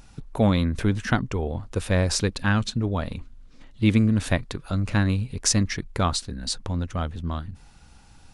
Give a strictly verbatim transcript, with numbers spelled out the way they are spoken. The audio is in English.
Going through the trapdoor, the fare slipped out and away, leaving an effect of uncanny, eccentric ghastliness upon the driver's mind.